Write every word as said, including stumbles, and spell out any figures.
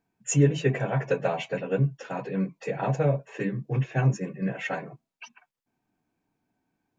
Zierliche Charakterdarstellerin trat im Theater, Film und Fernsehen in Erscheinung.